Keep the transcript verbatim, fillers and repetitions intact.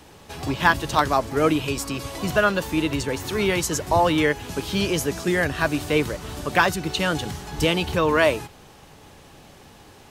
We have to talk about Brody Hasty. He's been undefeated. He's raced three races all year, but he is the clear and heavy favorite. But guys who could challenge him, Danny Kilray,